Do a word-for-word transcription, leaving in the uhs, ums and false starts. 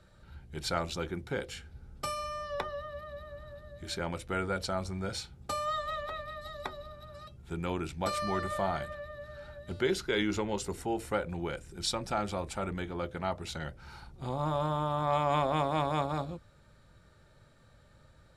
It sounds like in pitch. You see how much better that sounds than this? The note is much more defined. And basically I use almost a full fret and width. And sometimes I'll try to make it like an opera singer. Ah.